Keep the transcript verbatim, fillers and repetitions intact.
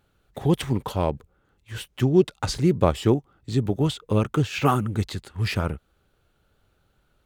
کھوژوُن خواب یُس تیوٗت اصلی باسیوو زِ بہٕ گوس عٲرقہٕ شران گٔژھِتھ ہُشار۔